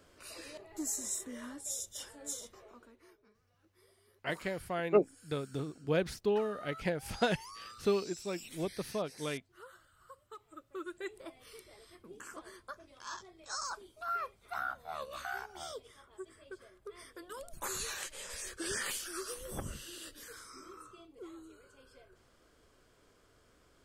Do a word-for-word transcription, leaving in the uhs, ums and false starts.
This is not. Okay. I can't find oh. the the web store. I can't find. So it's like, what the fuck? Like.